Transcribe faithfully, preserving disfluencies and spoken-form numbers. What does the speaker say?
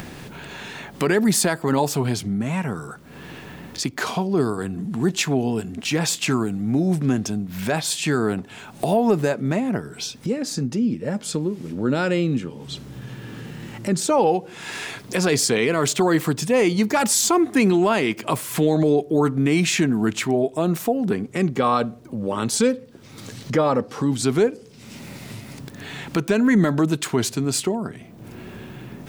But every sacrament also has matter. See, color and ritual and gesture and movement and vesture and all of that matters. Yes, indeed, absolutely. We're not angels. And so, as I say, in our story for today, you've got something like a formal ordination ritual unfolding, and God wants it, God approves of it. But then remember the twist in the story.